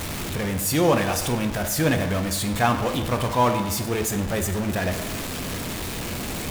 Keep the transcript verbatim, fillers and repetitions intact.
prevenzione, la strumentazione che abbiamo messo in campo, i protocolli di sicurezza in un paese come l'Italia